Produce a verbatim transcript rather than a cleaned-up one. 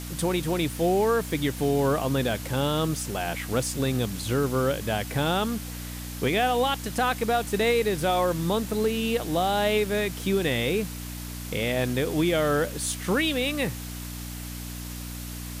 twenty twenty-four, figure four online dot com slash wrestling observer dot com. We got a lot to talk about today. It is our monthly live Q and A, and we are streaming